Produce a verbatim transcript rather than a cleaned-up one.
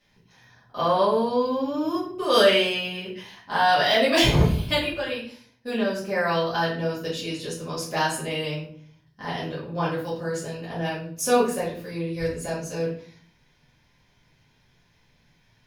Oh boy. Um, anybody anybody who knows Carol uh, knows that she's just the most fascinating and wonderful person, and I'm so excited for you to hear this episode.